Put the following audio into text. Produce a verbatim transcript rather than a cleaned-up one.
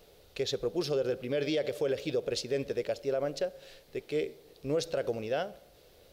que se propuso desde el primer día que fue elegido presidente de Castilla-La Mancha, de que nuestra comunidad